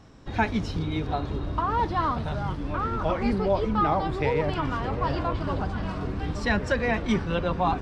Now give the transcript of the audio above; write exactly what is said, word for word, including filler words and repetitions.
看一期一方数。啊，这样子啊。哦，一模一毛五钱。如果没有拿的话，一包是多少钱呢？像这个样一盒的话。